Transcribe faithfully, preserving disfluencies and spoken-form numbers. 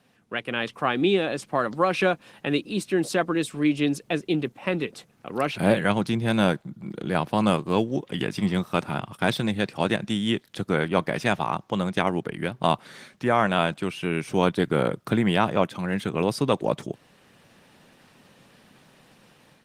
recognized Crimea as part of Russia and the eastern separatist regions as independent. Russia. 哎，然后今天呢，两方呢，俄乌也进行和谈，还是那些条件。第一，这个要改宪法，不能加入北约啊。第二呢，就是说这个克里米亚要承认是俄罗斯的国土。